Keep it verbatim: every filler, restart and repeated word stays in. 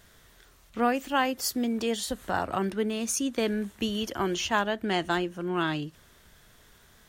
Roedd rhaid mynd i'r swper, ond wnes i ddim byd ond siarad meddai fy Nghymraeg.